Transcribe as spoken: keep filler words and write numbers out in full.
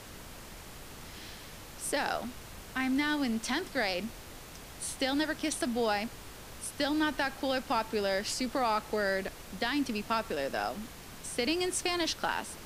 So, I'm now in tenth grade, still never kissed a boy, still not that cool or popular, super awkward, dying to be popular though. Sitting in Spanish class,